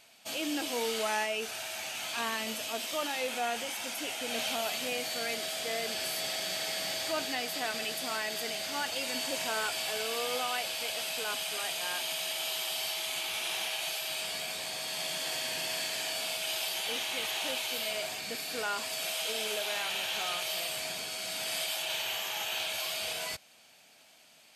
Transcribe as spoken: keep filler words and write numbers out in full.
in the hallway, and I've gone over this particular part here, for instance, God knows how many times, and it can't even pick up a light bit of fluff like that. It's just pushing it, the fluff, all around the carpet.